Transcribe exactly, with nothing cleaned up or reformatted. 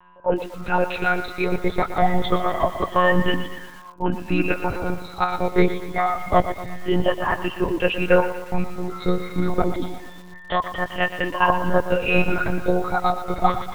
Und in Deutschland spielt diese Einzelne aufgefallen und viele von uns fragen sich, ja, ob sind derartige Unterschiede von zu führen, die Doktor Tess in allem soeben ein Buch herausgebracht.